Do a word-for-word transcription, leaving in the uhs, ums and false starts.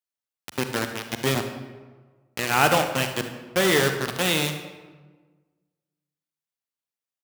And I don't think it's fair for me